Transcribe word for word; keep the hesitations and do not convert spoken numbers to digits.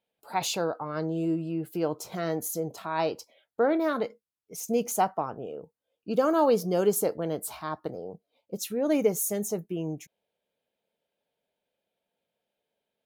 pressure on you, you feel tense and tight. Burnout sneaks up on you. You don't always notice it when it's happening. It's really this sense of being